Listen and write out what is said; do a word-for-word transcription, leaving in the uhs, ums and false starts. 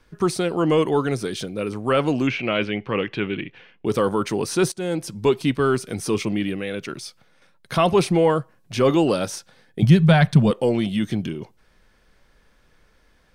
percent remote organization that is revolutionizing productivity with our virtual assistants, bookkeepers, and social media managers. Accomplish more, juggle less, and get back to what only you can do.